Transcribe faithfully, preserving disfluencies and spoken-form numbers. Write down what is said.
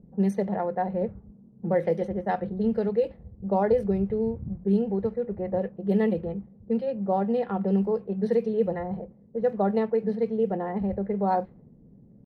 से भरा होता है, बट जैसे जैसे आप हीलिंग करोगे God is going to bring both of you together again and again, क्योंकि गॉड ने आप दोनों को एक दूसरे के लिए बनाया है। तो जब गॉड ने आपको एक दूसरे के लिए बनाया है तो फिर वो आप